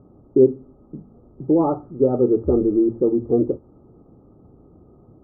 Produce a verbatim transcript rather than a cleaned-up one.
it blocks GABA to some degree, so we tend to